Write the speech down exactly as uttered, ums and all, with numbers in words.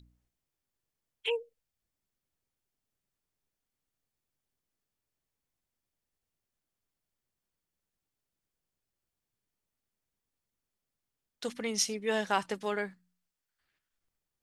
Tus principios dejaste por...